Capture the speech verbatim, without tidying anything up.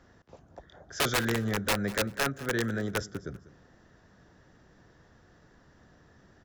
К сожалению, данный контент временно недоступен.